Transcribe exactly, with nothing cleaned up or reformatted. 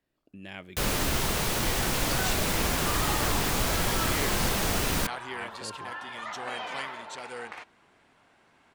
navigate out here and just connecting and enjoying playing with each other. And